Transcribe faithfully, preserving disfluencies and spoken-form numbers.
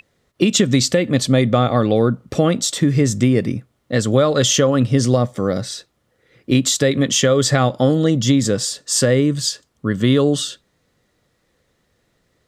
Each of these statements made by our Lord points to His deity, as well as showing His love for us. Each statement shows how only Jesus saves, reveals,